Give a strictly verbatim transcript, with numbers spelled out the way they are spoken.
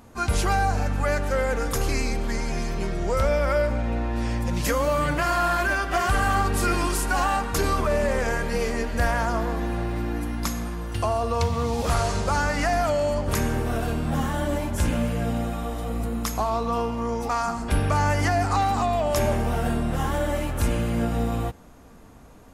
A track record of keeping your word, and you're not about to stop doing it now. All over Wambaye, all over Wambaye.